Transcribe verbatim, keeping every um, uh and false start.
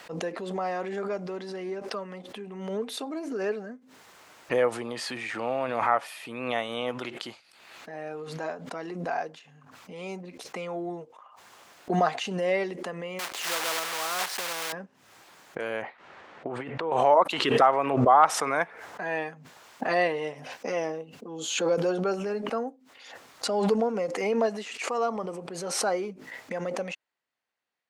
Até que os maiores jogadores aí atualmente do mundo são brasileiros, né? É, o Vinícius Júnior, Rafinha, Endrick. É, os da atualidade. Endrick, tem o, o Martinelli também, que joga lá no Arsenal, né? É. O Vitor Roque, que tava no Barça, né? É, é, é. é. Os jogadores brasileiros, então, são os do momento. Hein, mas deixa eu te falar, mano, eu vou precisar sair. Minha mãe tá me